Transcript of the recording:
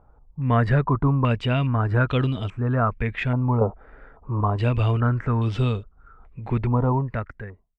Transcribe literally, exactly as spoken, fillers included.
माझ्या कुटुंबाच्या माझ्याकडून असलेल्या अपेक्षांमुळं माझ्या भावनांचं ओझं गुदमरवून टाकतंय.